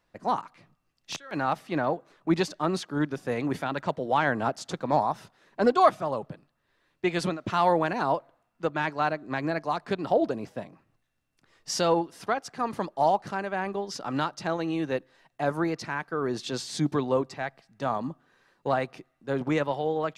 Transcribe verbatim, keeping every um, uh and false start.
like, lock. Sure enough, you know, we just unscrewed the thing, we found a couple wire nuts, took them off, and the door fell open. Because when the power went out, the magnetic, magnetic lock couldn't hold anything. So threats come from all kind of angles. I'm not telling you that every attacker is just super low-tech dumb. Like, there, we have a whole electronic